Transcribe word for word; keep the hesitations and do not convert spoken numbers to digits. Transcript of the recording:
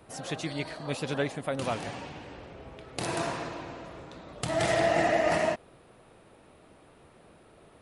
Przeciwnik, myślę, że daliśmy fajną walkę.